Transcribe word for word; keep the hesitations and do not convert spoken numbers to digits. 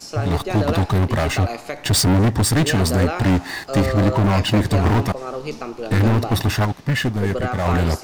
Lahko bo to kaj vprašal, če se mu ni posrečilo zdaj pri teh velikonočnih dobrotah. Ena od poslušalk piše, da je pripravljala